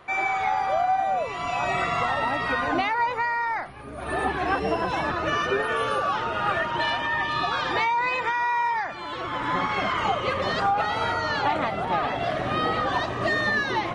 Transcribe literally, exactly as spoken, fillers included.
Marry her! Marry her! I had to say that.